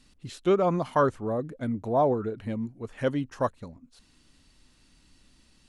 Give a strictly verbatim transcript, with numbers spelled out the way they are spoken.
He stood on the hearth-rug and glowered at him with heavy truculence.